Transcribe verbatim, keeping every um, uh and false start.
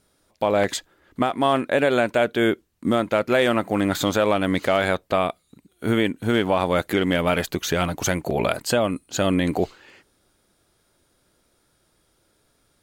kappaleeksi. Mä, mä oon edelleen täytyy myöntää, että Leijona kuningas on sellainen, mikä aiheuttaa hyvin, hyvin vahvoja kylmiä väristyksiä aina kun sen kuulee. Et se on, se on niin kuin